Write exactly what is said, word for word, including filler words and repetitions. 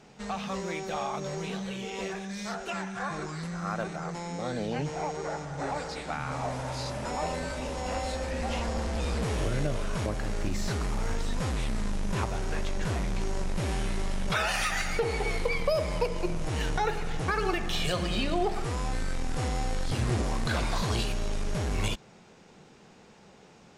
A hungry dog really is. Not about money. It's about sending a message. I want to know, what got these scars? How about a magic trick? I, don't, I don't want to kill you. You complete me.